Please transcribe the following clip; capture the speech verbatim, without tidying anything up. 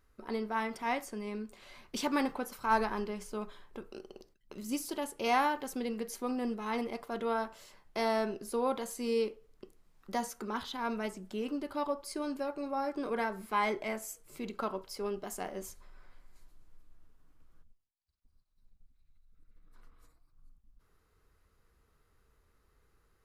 an den Wahlen teilzunehmen. Ich habe mal eine kurze Frage an dich. So, du, siehst du das eher, dass mit den gezwungenen Wahlen in Ecuador ähm, so, dass sie das gemacht haben, weil sie gegen die Korruption wirken wollten oder weil es für die Korruption besser ist?